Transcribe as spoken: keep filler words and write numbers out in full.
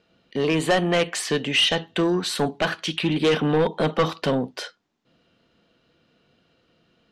Les annexes du château sont particulièrement importantes.